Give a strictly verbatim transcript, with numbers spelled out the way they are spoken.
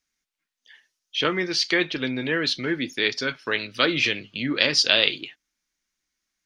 Show me the schedule in the nearest movie theatre for Invasion U S A